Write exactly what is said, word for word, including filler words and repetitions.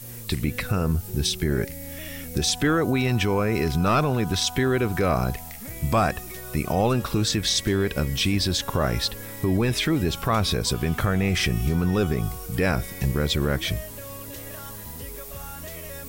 to become the Spirit. The Spirit we enjoy is not only the Spirit of God, but the all-inclusive Spirit of Jesus Christ, who went through this process of incarnation, human living, death, and resurrection.